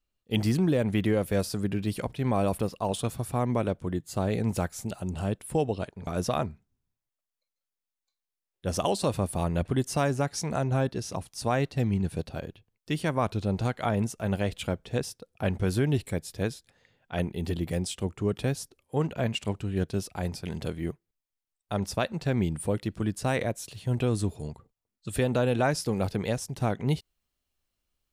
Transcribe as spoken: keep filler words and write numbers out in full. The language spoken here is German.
In diesem Lernvideo erfährst du, wie du dich optimal auf das Ausschreibverfahren bei der Polizei in Sachsen-Anhalt vorbereiten kannst. Also an. Das Auswahlverfahren der Polizei Sachsen-Anhalt ist auf zwei Termine verteilt. Dich erwartet an Tag eins ein Rechtschreibtest, ein Persönlichkeitstest, ein Intelligenzstrukturtest und ein strukturiertes Einzelinterview. Am zweiten Termin folgt die polizeiärztliche Untersuchung. Sofern deine Leistung nach dem ersten Tag nicht